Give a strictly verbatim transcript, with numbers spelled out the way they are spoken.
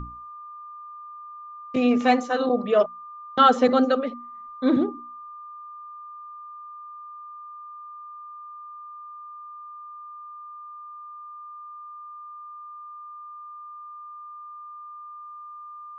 Sì, senza dubbio. No, secondo me. Mhm.